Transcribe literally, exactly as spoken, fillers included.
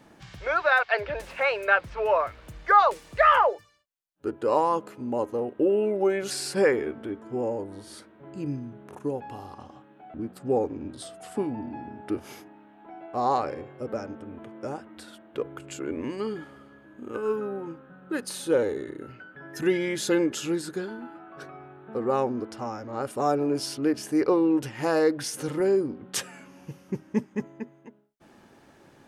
Move out and contain that swarm. Go! Go! The Dark Mother always said it was improper with one's food. I abandoned that doctrine, oh, let's say, three centuries ago. Around the time I finally slit the old hag's throat.